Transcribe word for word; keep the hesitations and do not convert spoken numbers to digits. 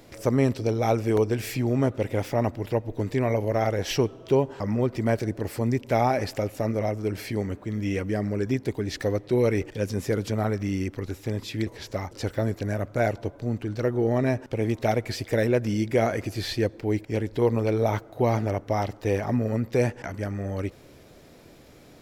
Dell'alveo del fiume, perché la frana purtroppo continua a lavorare sotto a molti metri di profondità e sta alzando l'alveo del fiume, quindi abbiamo le ditte con gli scavatori e l'Agenzia regionale di protezione civile che sta cercando di tenere aperto appunto il dragone per evitare che si crei la diga e che ci sia poi il ritorno dell'acqua dalla parte a monte. Abbiamo